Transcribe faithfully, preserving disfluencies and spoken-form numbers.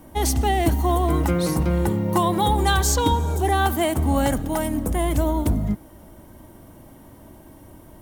Espejos como una sombra de cuerpo entero.